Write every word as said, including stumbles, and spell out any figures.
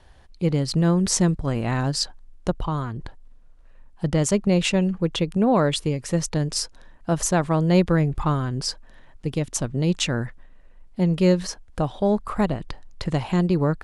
It is known simply as the pond, a designation which ignores the existence of several neighboring ponds, the gifts of nature, and gives the whole credit to the handiwork